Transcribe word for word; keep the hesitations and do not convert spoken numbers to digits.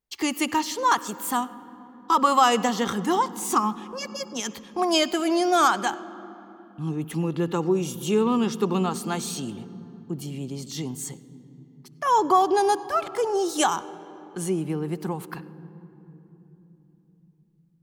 Чикается, кошлатится. А бывает даже рвется. Нет-нет-нет, мне этого не надо. Но ведь мы для того и сделаны, чтобы нас носили, удивились джинсы. Что угодно, но только не я, заявила ветровка.